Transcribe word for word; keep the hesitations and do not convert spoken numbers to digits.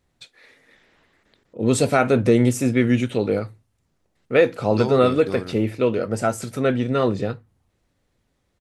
Bu sefer de dengesiz bir vücut oluyor. Ve kaldırdığın Doğru, ağırlık da doğru. keyifli oluyor. Mesela sırtına birini alacaksın.